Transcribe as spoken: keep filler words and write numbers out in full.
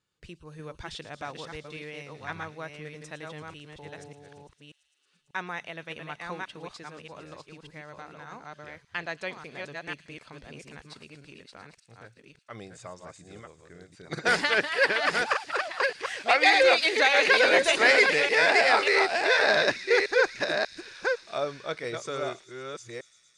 people who are passionate about what they're doing? Or am I working with intelligent people? Am I elevating my culture, which is what a lot of people care about now? And I don't think that the big, big companies can actually compete with that. Okay. I mean, it sounds like you knew about it. I mean, you explained it. Yeah, I mean, yeah. Um, okay, so, uh, yeah.